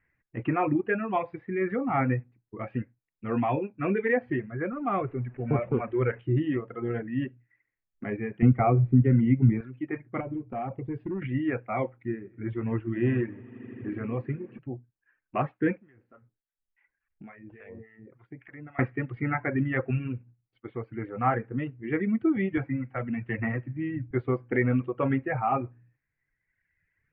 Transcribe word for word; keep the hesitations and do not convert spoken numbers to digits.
É que na luta é normal você se lesionar, né? Tipo, assim, normal não deveria ser, mas é normal. Então, tipo, uma, uma dor aqui, outra dor ali. Mas é, tem casos, assim, de amigo mesmo que teve que parar de lutar pra fazer cirurgia e tal, porque lesionou o joelho, lesionou, assim, tipo, bastante mesmo, sabe? Mas é, você que treina mais tempo, assim, na academia é comum as pessoas se lesionarem também? Eu já vi muito vídeo, assim, sabe, na internet de pessoas treinando totalmente errado.